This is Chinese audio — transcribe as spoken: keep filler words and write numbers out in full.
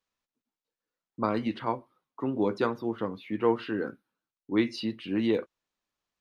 马逸超，中国江苏省徐州市人，围棋职业。